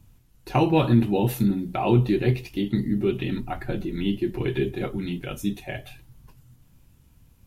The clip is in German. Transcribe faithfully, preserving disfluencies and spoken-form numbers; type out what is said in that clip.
Tauber entworfenen Bau direkt gegenüber dem Akademiegebäude der Universität.